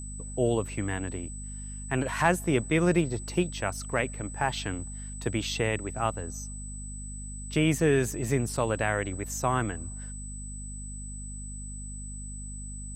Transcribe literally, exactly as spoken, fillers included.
all of humanity, and it has the ability to teach us great compassion to be shared with others. Jesus is in solidarity with Simon,